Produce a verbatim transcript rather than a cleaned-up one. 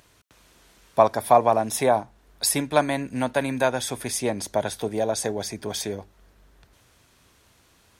Pel que fa al valencià, simplement no tenim dades suficients per estudiar la seua situació.